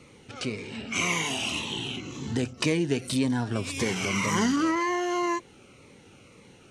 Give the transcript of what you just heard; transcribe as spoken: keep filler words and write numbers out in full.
¿Qué? ¿De qué y de quién habla usted, don Domingo?